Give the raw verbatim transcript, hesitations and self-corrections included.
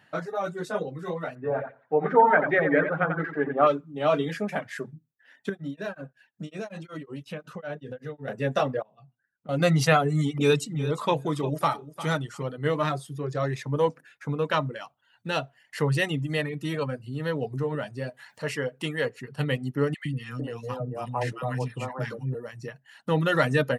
要知道，就像我们这种软件，我们这种软件原则上就是你要你要零生产事故，就你一旦你一旦就是有一天突然你的这种软件当掉了啊、呃，那你想想你你的你的客户就无法，就像你说的，没有办法去做交易，什么都什么都干不了。那首先你面临第一个问题，因为我们这种软件它是订阅制，它每你比如你每年要你要花五万五十万块钱去买我们的软件，那我们的软件本